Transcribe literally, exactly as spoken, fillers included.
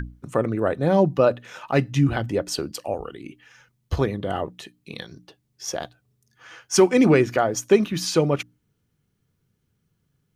in front of me right now, but I do have the episodes already planned out and set. So anyways, guys, thank you so much